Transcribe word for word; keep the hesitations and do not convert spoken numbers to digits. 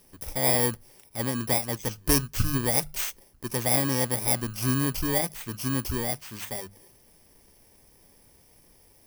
called, I went and got like the big T-Rex, because I only ever had the junior T-Rex. The junior T-Rex is like